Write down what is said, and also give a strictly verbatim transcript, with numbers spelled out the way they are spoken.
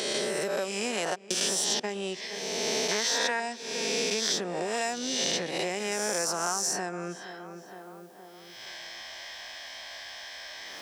wypełnienie takiej przestrzeni jeszcze większym bólem, cierpieniem, rezonansem.